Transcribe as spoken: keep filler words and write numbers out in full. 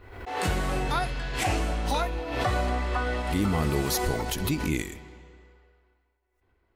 Gemalos punkt de